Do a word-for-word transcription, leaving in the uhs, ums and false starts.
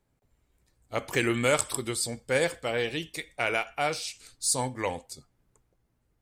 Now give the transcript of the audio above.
Après le meurtre de son père par Eric à la hache sanglante.